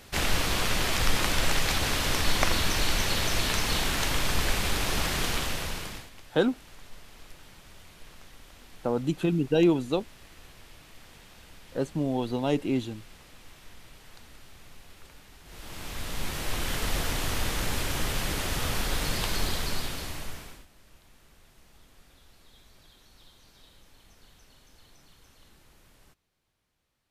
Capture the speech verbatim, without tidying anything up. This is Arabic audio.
حلو. طب اديك فيلم زيه بالظبط اسمه ذا نايت ايجنت.